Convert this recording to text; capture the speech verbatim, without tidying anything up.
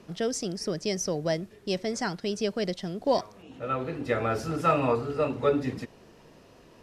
周行所见所闻，也分享推介会的成果。那我跟你讲了，事实上哦，事实上关键。